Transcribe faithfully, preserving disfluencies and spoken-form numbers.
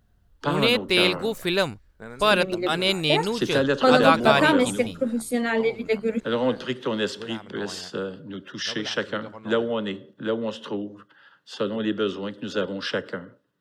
उ'नें तेलुगु फिल्म भरत अने नेनु च C'est-à-dire अदाकारी mais c'est कीती। professionnel évidemment. Alors on prie que ton esprit puisse euh, nous toucher chacun, là où on est, là où on se trouve, selon les besoins que nous avons chacun.